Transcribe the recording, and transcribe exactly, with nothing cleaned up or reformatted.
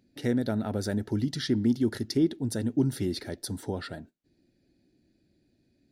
käme dann aber seine politische Mediokrität und seine Unfähigkeit zum Vorschein.